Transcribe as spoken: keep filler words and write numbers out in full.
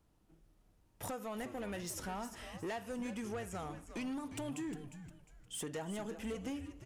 Preuve en est pour le magistrat, la venue du voisin, une main tendue. Ce dernier aurait pu l'aider.